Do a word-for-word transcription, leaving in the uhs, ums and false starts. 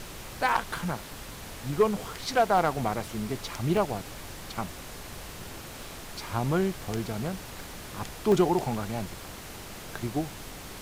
딱 하나, 이건 확실하다라고 말할 수 있는 게 잠이라고 하죠. 잠. 잠을 덜 자면 압도적으로 건강에 안 돼요. 그리고